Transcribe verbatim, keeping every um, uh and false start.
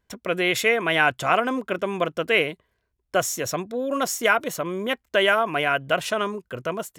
यत् प्रदेशे मया चारणं कृतं वर्तते तस्य सम्पूर्णस्यापि सम्यक्तया मया दर्शनं कृतमस्ति